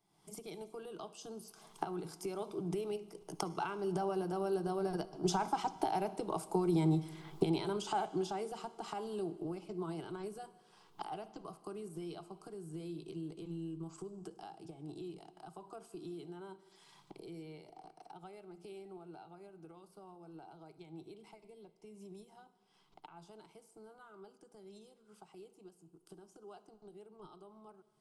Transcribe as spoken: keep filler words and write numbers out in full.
أنتِ كأن كل الoptions أو الاختيارات قدّامِك، طَب أعمل ده والّا ده والّا ده والّا ده، مش عارفة حتى أرتّب أفكاري، يعني يعني أنا مش ح مش عايزة حتى حل واحد معيّن، أنا عايزة أرتّب أفكاري إزاي، أفكّر إزاي، ال المفروض أ يعني إيه، أفكّر في إيه، إن أنا آآ أغيّر مكان والّا أغيّر دراسة والّا أغ يعني إيه الحاجة اللي أبتدي بيها عشان أحس إن أنا عملت تغيير في حياتي، بس في نفس الوقت من غير ما أدمّر